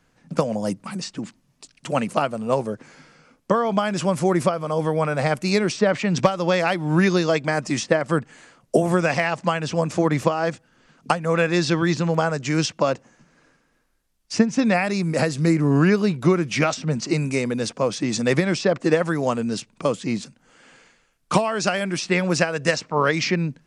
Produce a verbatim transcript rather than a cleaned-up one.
Don't want to like minus two twenty-five on an over. Burrow minus one forty-five on over one and a half. The interceptions, by the way, I really like Matthew Stafford over the half minus one forty-five. I know that is a reasonable amount of juice, but Cincinnati has made really good adjustments in-game in this postseason. They've intercepted everyone in this postseason. Carrs, I understand, was out of desperation